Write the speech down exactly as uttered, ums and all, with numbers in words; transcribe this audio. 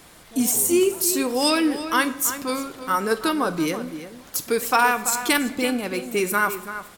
Ici, tu roules un petit peu en automobile. Tu peux faire du camping avec tes enfants.